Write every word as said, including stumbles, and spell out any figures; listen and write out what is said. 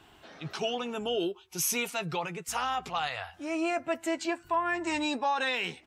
and calling them all to see if they've got a guitar player. Yeah, yeah, but did you find anybody?